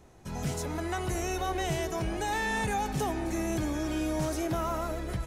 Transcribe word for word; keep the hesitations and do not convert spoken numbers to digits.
우리 첫 만난 그 밤에도 내렸던 그 눈이 오지만